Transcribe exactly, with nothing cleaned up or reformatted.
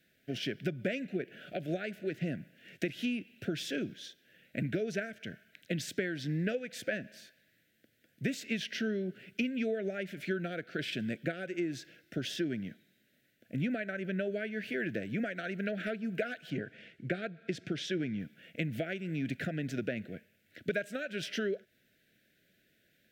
the banquet of life with him that he pursues and goes after and spares no expense. This is true in your life if you're not a Christian, that God is pursuing you. And you might not even know why you're here today. You might not even know how you got here. God is pursuing you, inviting you to come into the banquet. But that's not just true